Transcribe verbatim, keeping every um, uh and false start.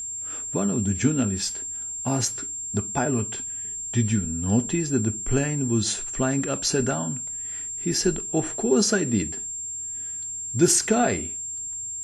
One of the journalists asked the pilot, "Did you notice that the plane was flying upside down?" He said, "Of course I did. The sky